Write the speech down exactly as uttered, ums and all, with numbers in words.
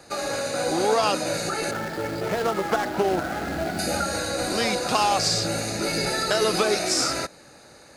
Run. Head on the backboard. Lead pass. Elevates.